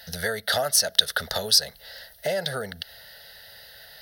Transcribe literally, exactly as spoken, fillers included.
the very concept of composing, and her